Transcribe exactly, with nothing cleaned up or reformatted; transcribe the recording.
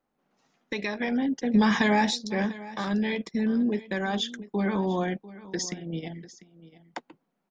The government of Maharashtra honoured him with the Raj Kapoor Award the same year.